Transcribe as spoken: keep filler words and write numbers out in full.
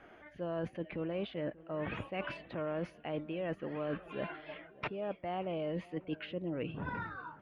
The circulation of Sextus's ideas was Pierre Bailly's dictionary.